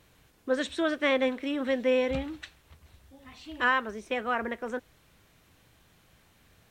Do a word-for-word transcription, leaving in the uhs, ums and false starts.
Mas as pessoas até nem queriam vender. Ah, mas isso é agora, mas naqueles anos...